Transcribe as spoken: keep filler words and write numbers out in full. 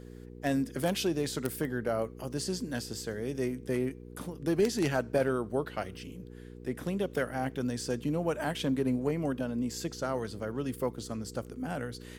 And eventually they sort of figured out, oh, this isn't necessary. They they they basically had better work hygiene. They cleaned up their act and they said, you know what, actually I'm getting way more done in these six hours if I really focus on the stuff that matters.